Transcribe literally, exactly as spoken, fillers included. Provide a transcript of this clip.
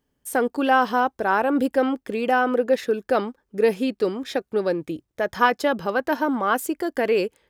सङ्कुलाः प्रारम्भिकं क्रीडामृगशुल्कं ग्रहीतुं शक्नुवन्ति, तथा च भवतः मासिक करे